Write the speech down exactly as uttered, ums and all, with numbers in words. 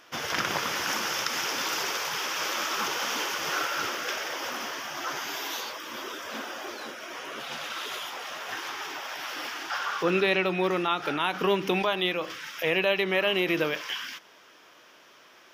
ಒಂದು ಎರಡು ಮೂರು ನಾಲ್ಕು ನಾಲ್ಕು ರೂಮ್ ತುಂಬ ನೀರು, ಎರಡು ಅಡಿ ಮೇರೆ ನೀರಿದ್ದಾವೆ.